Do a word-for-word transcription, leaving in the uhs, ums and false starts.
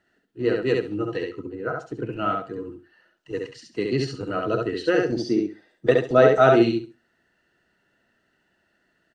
weer, weer noteikumi ir apstiprināti, un tie tiek izsludināti Latviešu vēstnesī, bet lai arī